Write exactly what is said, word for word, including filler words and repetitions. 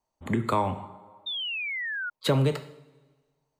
đứa con. Trong cái